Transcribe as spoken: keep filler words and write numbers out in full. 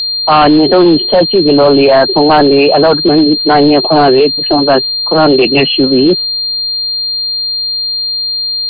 啊，你都你在这个老里啊，从那里啊，老们那年可能人上在可能人家属于。